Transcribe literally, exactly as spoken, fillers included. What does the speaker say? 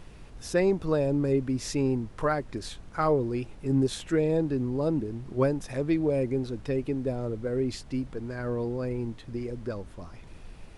The same plan may be seen practiced hourly in the Strand in London, whence heavy wagons are taken down a very steep and narrow lane to the Adelphi.